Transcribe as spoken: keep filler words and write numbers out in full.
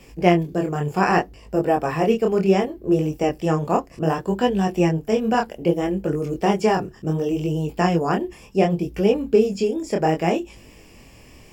dan bermanfaat. Beberapa hari kemudian, militer Tiongkok melakukan latihan tembak dengan peluru tajam mengelilingi Taiwan yang diklaim Beijing sebagai